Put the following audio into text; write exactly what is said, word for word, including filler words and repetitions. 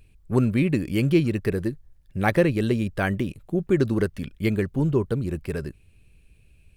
உன் வீடு எங்கே இருக்கிறது நகர எல்லையைத் தாண்டி கூப்பிடு தூரத்தில் எங்கள் பூந்தோட்டம் இருக்கிறது.